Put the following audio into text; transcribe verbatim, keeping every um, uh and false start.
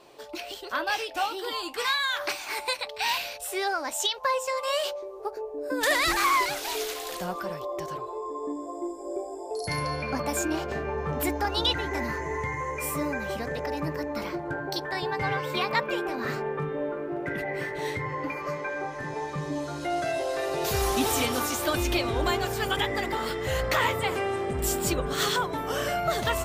あまり遠くへ行くな。スオンは心配性ね。だから言っただろう。私ね、ずっと逃げていたの。スオンが拾ってくれなかったらきっと今頃干上がっていたわ。一連の失踪事件はお前の仕業だったのか。返せ。父を母を私